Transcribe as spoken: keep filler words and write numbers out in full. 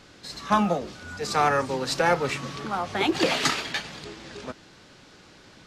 Humble, dishonorable establishment. Well, thank you.